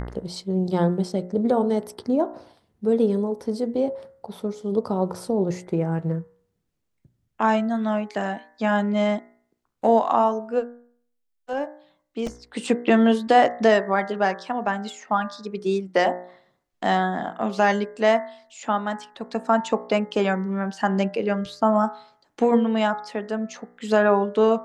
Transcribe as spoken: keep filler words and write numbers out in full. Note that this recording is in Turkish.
Bir ışığın gelme şekli bile onu etkiliyor. Böyle yanıltıcı bir kusursuzluk algısı oluştu yani. Aynen öyle. Yani o algı biz küçüklüğümüzde de vardır belki ama bence şu anki gibi değildi. Ee, özellikle şu an ben TikTok'ta falan çok denk geliyorum. Bilmiyorum sen denk geliyor musun ama burnumu yaptırdım. Çok güzel oldu.